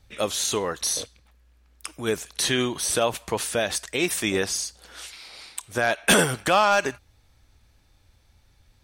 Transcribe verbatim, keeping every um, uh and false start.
of sorts with two self-professed atheists that God